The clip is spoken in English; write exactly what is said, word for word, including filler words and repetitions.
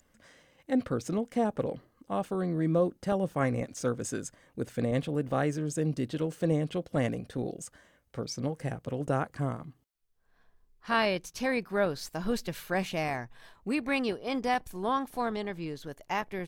And Personal Capital, offering remote telefinance services with financial advisors and digital financial planning tools. personal capital dot com. Hi, it's Terry Gross, the host of Fresh Air. We bring you in-depth, long-form interviews with actors,